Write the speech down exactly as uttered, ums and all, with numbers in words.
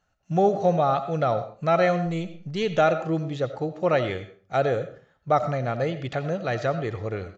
मौघमआ उनाव नारायणनि दि dark room बिजाबखौ फरायो आरो बाख्नायनानै बिथांनो लाइजाम लिरहरो।